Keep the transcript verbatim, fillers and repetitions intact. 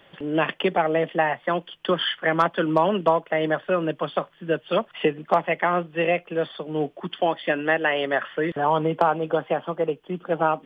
marqué par l'inflation qui touche vraiment tout le monde. Donc, la M R C, on n'est pas sorti de ça. C'est une conséquence directe là, sur nos coûts de fonctionnement de la M R C. Là, on est en négociation collective présentement